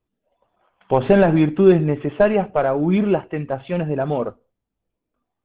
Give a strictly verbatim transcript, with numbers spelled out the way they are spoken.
Poseen las virtudes necesarias para huir las tentaciones del amor.